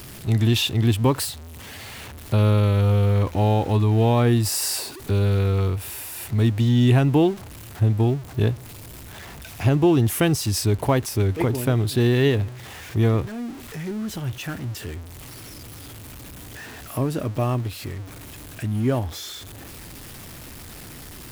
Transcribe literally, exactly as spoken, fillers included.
English English box, uh, or otherwise uh, maybe handball. Handball, yeah. Handball in France is uh, quite uh, quite one. famous. Yeah, yeah, yeah. We are. You know, who was I chatting to? I was at a barbecue, and Jos